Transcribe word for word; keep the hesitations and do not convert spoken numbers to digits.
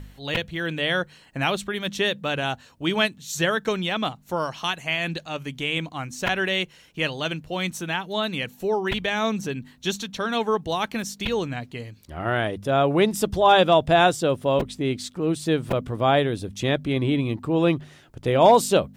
layup here and there, and that was pretty much it. But uh, we went Zarek Onyema for our hot hand of the game on Saturday. He had eleven points in that one. He had four rebounds and just a turnover, a block, and a steal in that game. All right. Uh, Wind Supply of El Paso, folks, the exclusive uh, providers of Champion Heating and Cooling, but they also